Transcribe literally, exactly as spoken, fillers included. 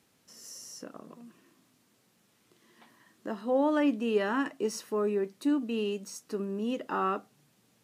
So the whole idea is for your two beads to meet up